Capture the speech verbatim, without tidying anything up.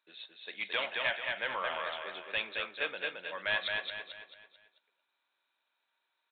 is, is that you don't, don't have to memorize whether things are feminine or masculine.